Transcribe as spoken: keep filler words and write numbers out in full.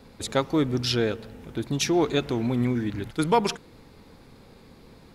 Какой бюджет? То есть ничего этого мы не увидели. То есть бабушка